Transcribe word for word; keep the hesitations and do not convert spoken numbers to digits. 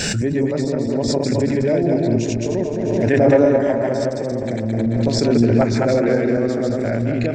الفيديو بس وسط الفيديو ده ومش شروط هتبقى تصل للبحث ده ولا